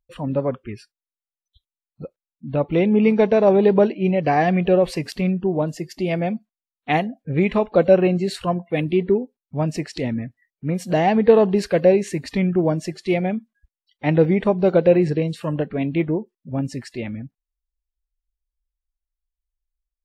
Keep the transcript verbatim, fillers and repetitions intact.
from the workpiece. The plain milling cutter available in a diameter of sixteen to one hundred sixty millimeters and width of cutter ranges from twenty to one hundred sixty millimeters. Means diameter of this cutter is sixteen to one hundred sixty millimeters and the width of the cutter is range from the twenty to one hundred sixty millimeters.